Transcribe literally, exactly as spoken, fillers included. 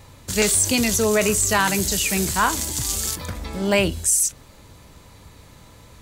Their skin is already starting to shrink up. Leaks.